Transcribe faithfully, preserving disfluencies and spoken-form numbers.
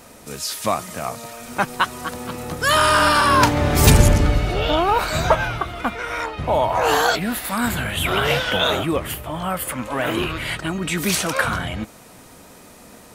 It was fucked up. Oh, your father is right, boy. You are far from ready. Now would you be so kind?